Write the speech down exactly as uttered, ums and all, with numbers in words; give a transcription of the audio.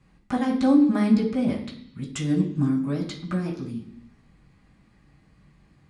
"But I don't mind a bit," returned Margaret brightly.